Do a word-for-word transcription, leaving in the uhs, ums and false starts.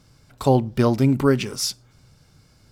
called Building Bridges.